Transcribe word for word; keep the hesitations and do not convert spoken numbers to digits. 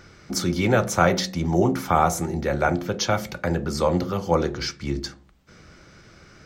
zu jener Zeit die Mondphasen in der Landwirtschaft eine besondere Rolle gespielt.